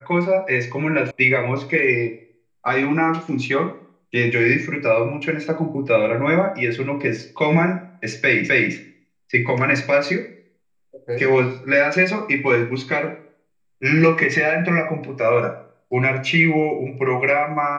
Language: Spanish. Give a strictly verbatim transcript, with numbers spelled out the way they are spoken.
cosa es como las, digamos que hay una función que yo he disfrutado mucho en esta computadora nueva y es uno que es Command Space, Space, sí, Command Espacio, que Ok. vos le das eso y puedes buscar lo que sea dentro de la computadora, un archivo, un programa,